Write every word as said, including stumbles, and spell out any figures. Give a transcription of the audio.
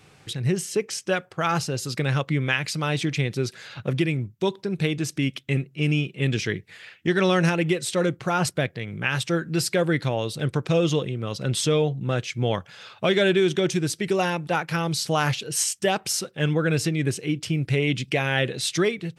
And his six-step process is going to help you maximize your chances of getting booked and paid to speak in any industry. You're going to learn how to get started prospecting, master discovery calls and proposal emails, and so much more. All you got to do is go to the speaker lab dot com slash steps, and we're going to send you this eighteen page guide straight